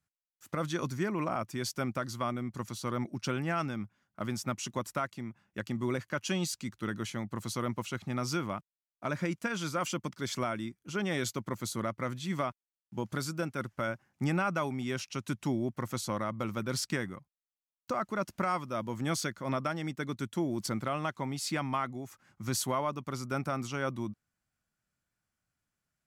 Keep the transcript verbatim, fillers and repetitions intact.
Wprawdzie od wielu lat jestem tak zwanym profesorem uczelnianym, a więc na przykład takim, jakim był Lech Kaczyński, którego się profesorem powszechnie nazywa, ale hejterzy zawsze podkreślali, że nie jest to profesura prawdziwa, bo prezydent R P nie nadał mi jeszcze tytułu profesora belwederskiego. To akurat prawda, bo wniosek o nadanie mi tego tytułu Centralna Komisja Magów wysłała do prezydenta Andrzeja Dudy.